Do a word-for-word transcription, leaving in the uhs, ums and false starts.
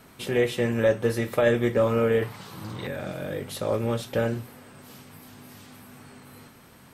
Installation, let the zip file be downloaded. Yeah, it's almost done.